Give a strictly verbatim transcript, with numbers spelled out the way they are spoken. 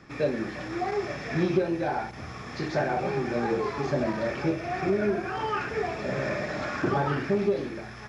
이경자 집사라고 한 분이 그 사람이 그, 그 어, 많은 형제입니다.